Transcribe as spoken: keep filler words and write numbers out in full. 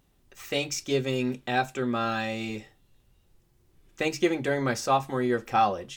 Thanksgiving after my... Thanksgiving during my sophomore year of college,